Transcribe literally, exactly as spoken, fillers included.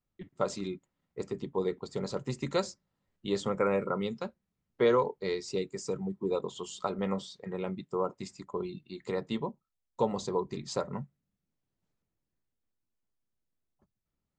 fácil este tipo de cuestiones artísticas y es una gran herramienta, pero eh, sí hay que ser muy cuidadosos, al menos en el ámbito artístico y, y creativo, cómo se va a utilizar, ¿no?